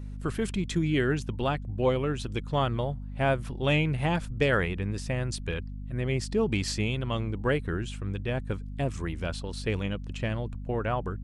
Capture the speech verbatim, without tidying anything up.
For fifty-two years, the black boilers of the Clonmel have lain half buried in the sandspit, and they may still be seen among the breakers from the deck of every vessel sailing up the channel to Port Albert.